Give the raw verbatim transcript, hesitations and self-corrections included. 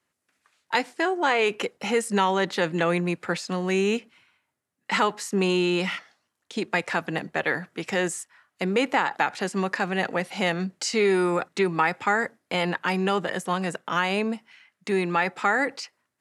I feel like his knowledge of knowing me personally helps me keep my covenant better because I made that baptismal covenant with him to do my part. And I know that as long as I'm doing my part,